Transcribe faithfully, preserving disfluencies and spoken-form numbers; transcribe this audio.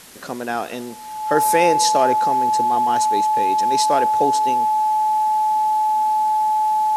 coming out, and her fans started coming to my MySpace page, and they started posting